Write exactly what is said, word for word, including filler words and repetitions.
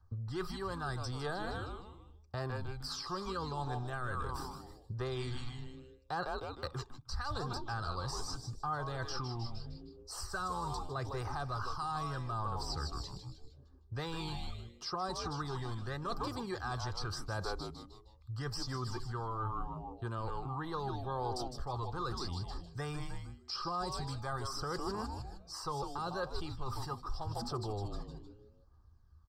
give you an idea and string you along a narrative. They uh, talent analysts are there to sound like they have a high amount of certainty. They try to reel you in. They're not giving you adjectives that gives you the, your, you know, real world probability. They try to be very certain so other people feel comfortable